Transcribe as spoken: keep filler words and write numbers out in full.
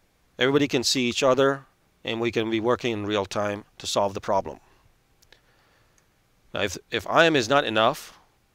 everybody can see each other, and we can be working in real time to solve the problem. Now, if, if I am is not enough,